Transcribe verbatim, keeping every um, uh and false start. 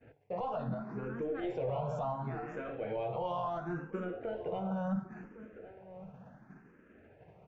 The Dolby surround sound seven point one. Wow,